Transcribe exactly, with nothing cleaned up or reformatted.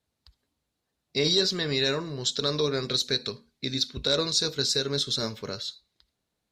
ellas me miraron mostrando gran respeto, y disputáronse ofrecerme sus ánforas.